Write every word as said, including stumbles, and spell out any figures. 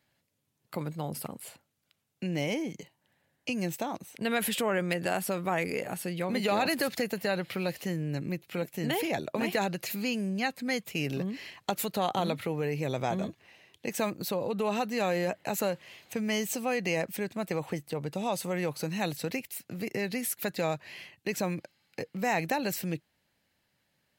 kommit någonstans? Nej, ingenstans. Nej, men förstår du med alltså varje alltså jag Men jag hade inte upptäckt att jag hade prolaktin mitt prolaktinfel om nej. inte jag hade tvingat mig till mm. att få ta alla mm. prover i hela världen. Mm. Liksom så, och då hade jag ju, alltså för mig så var ju det, förutom att det var skitjobbigt att ha, så var det ju också en hälsorisk för att jag liksom vägde alldeles för mycket